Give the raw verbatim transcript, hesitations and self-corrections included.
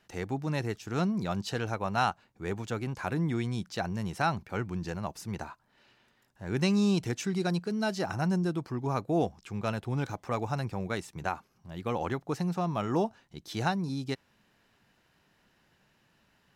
대부분의 대출은 연체를 하거나 외부적인 다른 요인이 있지 않는 이상 별 문제는 없습니다. 은행이 대출 기간이 끝나지 않았는데도 불구하고 중간에 돈을 갚으라고 하는 경우가 있습니다. 이걸 어렵고 생소한 말로 기한 이익의